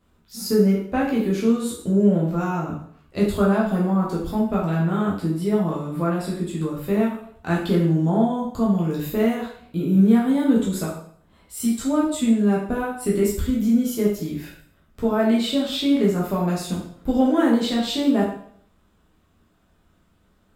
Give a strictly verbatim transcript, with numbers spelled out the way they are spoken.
Ce n'est pas quelque chose où on va être là vraiment à te prendre par la main, à te dire euh, voilà ce que tu dois faire, à quel moment, comment le faire. Il n'y a rien de tout ça. Si toi tu n'as pas cet esprit d'initiative pour aller chercher les informations, pour au moins aller chercher la